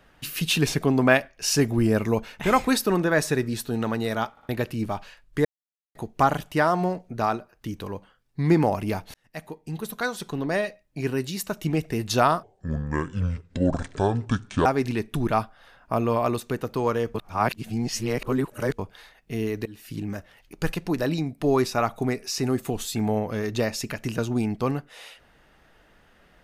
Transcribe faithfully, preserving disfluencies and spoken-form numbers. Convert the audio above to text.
difficile secondo me seguirlo, però questo non deve essere visto in una maniera negativa. Per... Ecco, partiamo dal titolo, Memoria. Ecco, in questo caso secondo me il regista ti mette già un importante chiave di lettura allo, allo spettatore e del film, perché poi da lì in poi sarà come se noi fossimo eh, Jessica Tilda Swinton.